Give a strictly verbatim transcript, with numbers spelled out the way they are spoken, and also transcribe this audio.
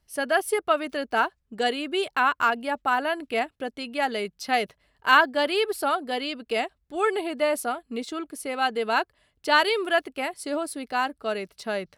सदस्य पवित्रता, गरीबी आ आज्ञापालन के प्रतिज्ञा लैत छथि आ गरीबसँ गरीबकेँ पूर्ण हृदयसँ निःशुल्क सेवा देबाक चारिम व्रतकेँ सेहो स्वीकार करैत छथि।